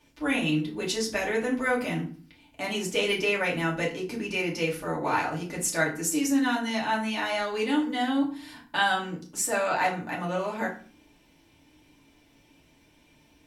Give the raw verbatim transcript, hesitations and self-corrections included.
brained, which is better than broken. And he's day-to-day right now, but it could be day-to-day for a while. He could start the season on the on the I L. We don't know. Um, so I'm I'm a little hurt.